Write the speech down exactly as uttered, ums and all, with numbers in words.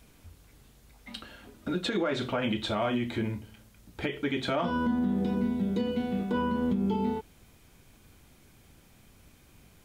And the two ways of playing guitar, you can pick the guitar,